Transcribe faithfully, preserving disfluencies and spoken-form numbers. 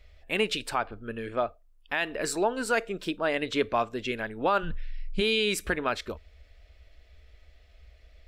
energy type of maneuver. And as long as I can keep my energy above the G ninety-one, he's pretty much gone.